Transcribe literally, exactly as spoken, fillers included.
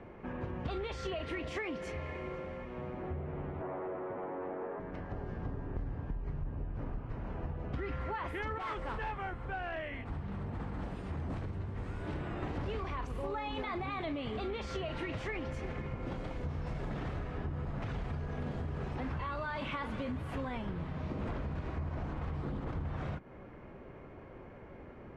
Initiate retreat! Request Heroes backup! Never fade! You have slain an enemy! Initiate retreat! An ally has been slain.